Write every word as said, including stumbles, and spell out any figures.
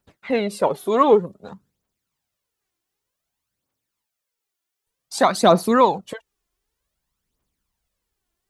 配小酥肉什么的。小小酥肉，就